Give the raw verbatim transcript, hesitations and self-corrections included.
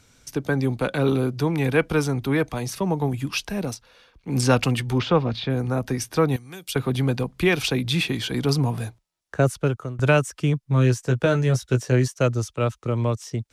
Stypendium kropka pe el dumnie reprezentuje. Państwo mogą już teraz zacząć buszować na tej stronie. My przechodzimy do pierwszej dzisiejszej rozmowy. Kacper Kondracki, moje stypendium, specjalista do spraw promocji